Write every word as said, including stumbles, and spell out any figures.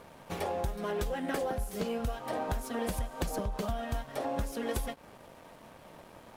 Maluena waziva, masulese kusokola, masulese